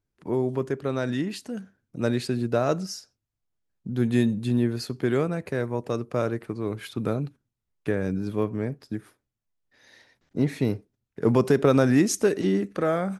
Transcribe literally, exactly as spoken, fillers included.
Eu botei para analista, analista de dados, do, de, de nível superior, né? Que é voltado para a área que eu tô estudando, que é desenvolvimento. de- Enfim, eu botei para analista e para